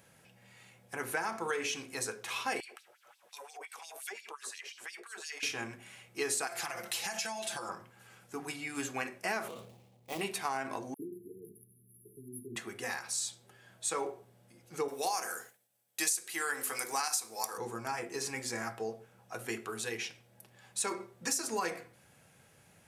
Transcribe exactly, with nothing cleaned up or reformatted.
And evaporation is a type of what we call vaporization. Vaporization is that kind of a catch-all term that we use whenever, anytime a liquid turns into a gas. So the water disappearing from the glass of water overnight is an example of vaporization. So this is like